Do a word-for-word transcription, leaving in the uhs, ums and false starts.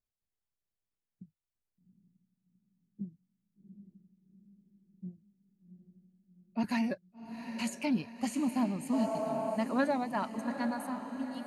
うん。うん。分かる。確かに、私も多分そうやったと思う。なんかわざわざお魚さん見に行